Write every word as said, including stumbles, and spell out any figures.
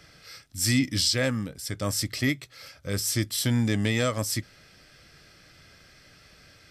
dit « J'aime cette encyclique, euh, c'est une des meilleures encycliques ».